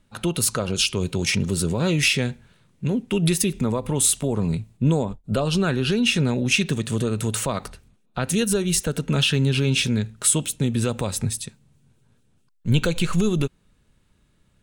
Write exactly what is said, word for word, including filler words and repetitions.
Кто-то скажет, что это очень вызывающе. Ну, тут действительно вопрос спорный. Но должна ли женщина учитывать вот этот вот факт? Ответ зависит от отношения женщины к собственной безопасности. Никаких выводов